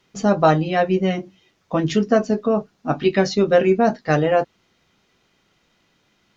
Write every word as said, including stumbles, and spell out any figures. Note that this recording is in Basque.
Hizkuntza-baliabide kontsultatzeko aplikazio berri bat kaleratu dute.